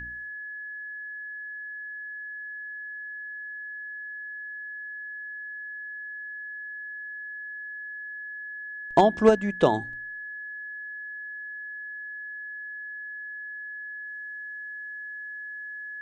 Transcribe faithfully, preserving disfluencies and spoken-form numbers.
Emploi du temps.